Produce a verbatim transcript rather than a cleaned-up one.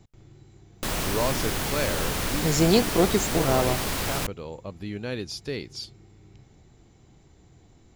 «Зенит» против «Урала».